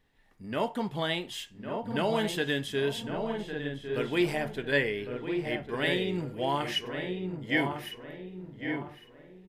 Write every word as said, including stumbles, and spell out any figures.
No complaints, no, complaints, no incidences, no, no incidences, but we have today but we have a brainwashed youth.